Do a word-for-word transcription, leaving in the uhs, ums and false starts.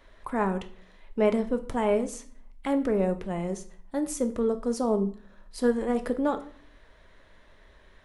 Crowd, made up of players, embryo players and simple lookers-on, so that they could not